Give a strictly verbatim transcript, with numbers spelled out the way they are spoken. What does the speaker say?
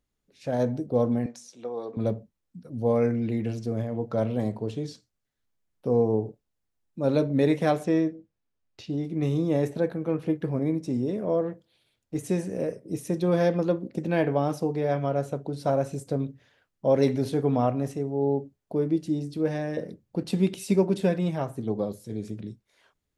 शायद गवर्नमेंट्स लोग मतलब वर्ल्ड लीडर्स जो हैं वो कर रहे हैं कोशिश। तो मतलब मेरे ख्याल से ठीक नहीं है, इस तरह का कॉन्फ्लिक्ट होनी नहीं चाहिए। और इससे इससे जो है मतलब कितना एडवांस हो गया है हमारा सब कुछ सारा सिस्टम। और एक दूसरे को मारने से वो कोई भी चीज़ जो है कुछ भी किसी को कुछ नहीं हासिल होगा उससे बेसिकली।